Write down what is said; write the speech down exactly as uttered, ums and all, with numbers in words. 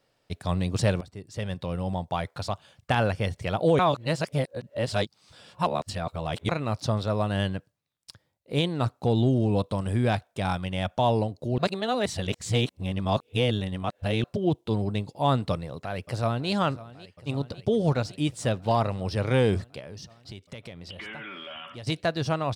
Eikä on niinku selvästi sementoinut oman paikkansa tällä hetkellä. Garnacho on sellainen ennakkoluuloton hyökkääminen ja pallon kuultakin minä olen niin mä niin mä ei puuttunut niinku Antonilta. Eli sellainen ihan niinku puhdas itsevarmuus ja röyhkeys siitä tekemisestä. Kyllä. Ja sitten täytyy sanoa